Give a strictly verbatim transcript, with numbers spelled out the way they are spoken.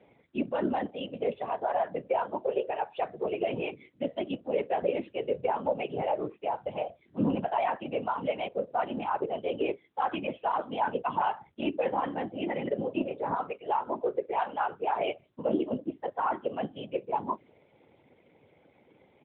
कि बनवंती विजय शाह द्वारा दिव्यांगों को लेकर अब शब्द बोले गए हैं, जिससे कि पूरे प्रदेश के दिव्यांगों में गहरा रोष व्याप्त है। उन्होंने बताया कि वे मामले में कोतवाली में आवेदन देंगे। साथ ही विश्वास ने आगे कहा कि प्रधानमंत्री नरेंद्र मोदी ने जहां विकलांगों को दिव्यांग नाम दिया है, वहीं उनकी सरकार के मंत्री दिव्यांगों